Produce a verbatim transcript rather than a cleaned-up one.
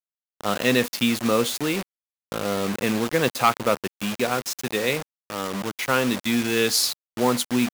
uh, N F Ts mostly, um, and we're going to talk about the D GOTS today. Um, we're trying to do this once week,